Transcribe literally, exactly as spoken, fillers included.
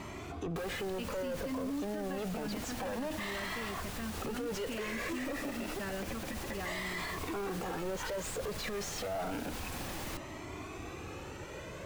И больше никакого такого не будет. Спойлер. Будет. Да, я сейчас учусь